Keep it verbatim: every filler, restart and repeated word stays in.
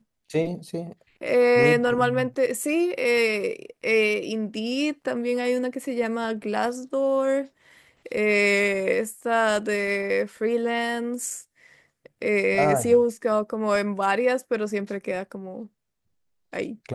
Sí, sí. Eh, LinkedIn. Normalmente, sí, eh, eh, Indeed, también hay una que se llama Glassdoor, eh, esta de freelance, eh, Ah, sí he ya. buscado como en varias, pero siempre queda como ahí.